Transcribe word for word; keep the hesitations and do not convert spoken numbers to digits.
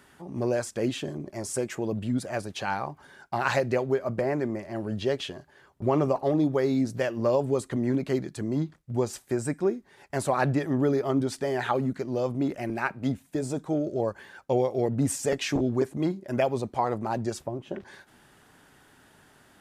molestation and sexual abuse as a child. Uh, I had dealt with abandonment and rejection. One of the only ways that love was communicated to me was physically. And so I didn't really understand how you could love me and not be physical or, or, or be sexual with me. And that was a part of my dysfunction.